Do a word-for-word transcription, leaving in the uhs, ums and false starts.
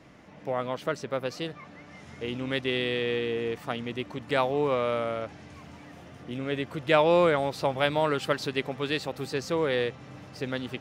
Pour un grand cheval, c'est pas facile. Et il nous met des, enfin, il met des coups de garrot. Euh, il nous met des coups de garrot et on sent vraiment le cheval se décomposer sur tous ses sauts et c'est magnifique.